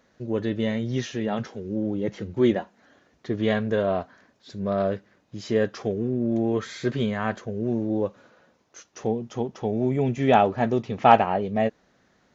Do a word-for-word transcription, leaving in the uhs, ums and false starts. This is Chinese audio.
中国这边一是养宠物也挺贵的，这边的什么一些宠物食品啊、宠物宠宠宠物用具啊，我看都挺发达，也卖。